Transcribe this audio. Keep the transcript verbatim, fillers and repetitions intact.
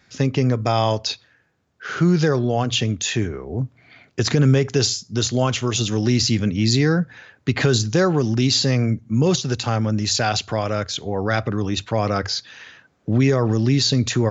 thinking about who they're launching to, it's going to make this this launch versus release even easier, because they're releasing most of the time on these SaaS products or rapid release products. We are releasing to